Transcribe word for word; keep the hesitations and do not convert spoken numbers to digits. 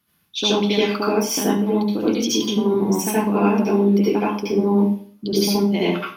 Jean-Pierre Cos s'implante politiquement en Savoie dans le département de son père.